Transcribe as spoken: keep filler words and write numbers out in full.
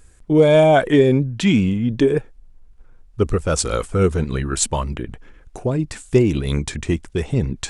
"Where indeed?" the professor fervently responded, quite failing to take the hint